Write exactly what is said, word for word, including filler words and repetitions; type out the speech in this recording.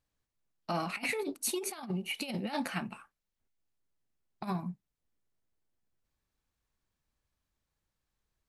呃，还是倾向于去电影院看吧。嗯。